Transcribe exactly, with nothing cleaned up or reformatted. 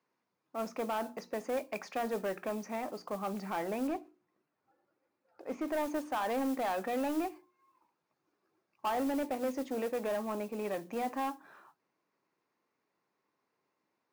और उसके बाद इस पे से एक्स्ट्रा जो ब्रेड क्रम्स है उसको हम झाड़ लेंगे। तो इसी तरह से सारे हम तैयार कर लेंगे। ऑयल मैंने पहले से चूल्हे पे गर्म होने के लिए रख दिया था।